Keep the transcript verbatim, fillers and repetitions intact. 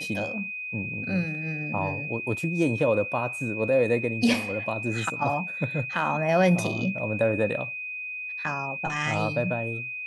题的。嗯嗯嗯，好，我我去验一下我的八字，我待会再跟你讲我的八字是什么。好，好，没问题。那我们待会再聊。好，拜。好，拜拜。